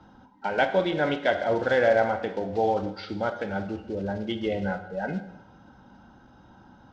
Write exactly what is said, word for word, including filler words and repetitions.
Halako dinamikak aurrera eramateko gogorik sumatzen alduzu langileen artean?